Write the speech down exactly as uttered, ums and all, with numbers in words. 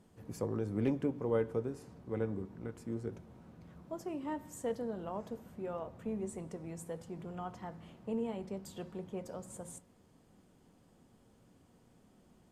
If someone is willing to provide for this, well and good, let's use it. Also, you have said in a lot of your previous interviews that you do not have any idea to replicate or sustain